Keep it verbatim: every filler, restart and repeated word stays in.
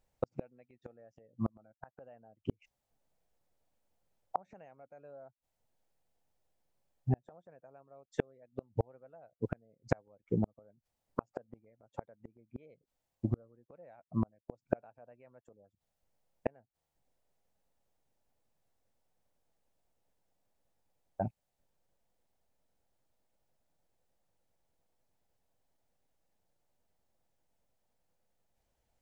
Cigarette নাকি চলে আসে। মা মানে থাকতে দেয় না আরকি। সমস্যা নাই আমরা তাহলে আ হ্যাঁ, সমস্যা নাই। তাহলে আমরা হচ্ছে ওই একদম ভোরবেলা ওখানে যাবো আরকি মনে করেন পাঁচ টার দিকে বা ছয় টার দিকে গিয়ে ঘোরাঘুরি করে আ মানে কোস্ট গার্ড আসার আগে আমরা চলে আসবো। তাই না? আ